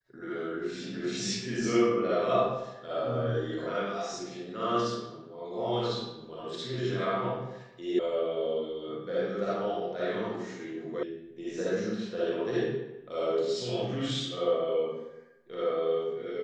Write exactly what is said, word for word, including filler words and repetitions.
le le phy le physique des hommes là-bas, heu, est quand même assez féminin. Ils sont moins grands, ils sont moins musclés généralement et heu, bah, notamment en Thaïlande où je vais beaucoup avec des adultes thaïlandais, heu, qui sont en plus, heu heu